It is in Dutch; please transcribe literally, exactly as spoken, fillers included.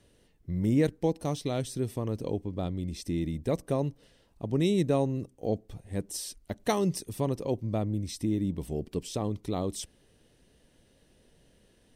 Meer podcasts luisteren van het Openbaar Ministerie? Dat kan. Abonneer je dan op het account van het Openbaar Ministerie, bijvoorbeeld op SoundCloud,